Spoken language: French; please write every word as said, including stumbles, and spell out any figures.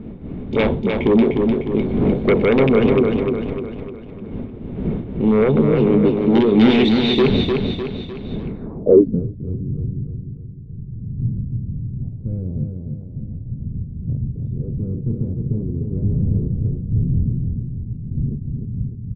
Non, donc, euh, pourquoi pas, non, moi, non, non, non, j'aime beaucoup, euh, ni justifié. Ah oui.